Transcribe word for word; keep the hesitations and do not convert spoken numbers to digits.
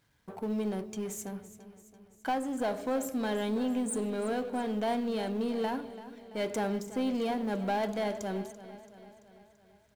kumi na tisa. Kazi za Faust mara nyingi zimewekwa ndani ya mila ya tamthilia na baada ya tamthilia.